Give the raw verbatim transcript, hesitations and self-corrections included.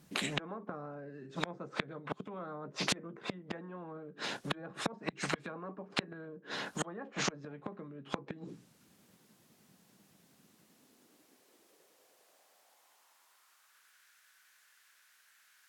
Évidemment, souvent ça se réserve pour toi un ticket loterie gagnant euh, de Air France et tu peux faire n'importe quel euh, voyage. Tu choisirais quoi comme les trois pays?